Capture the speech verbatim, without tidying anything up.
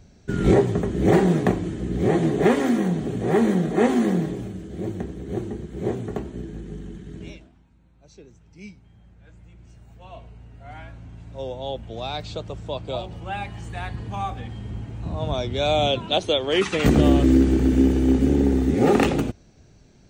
Shit is deep. That's deep as fuck, alright? Oh, all black? Shut the fuck up. All black is the aquaponic. Oh my god, that's that racing song.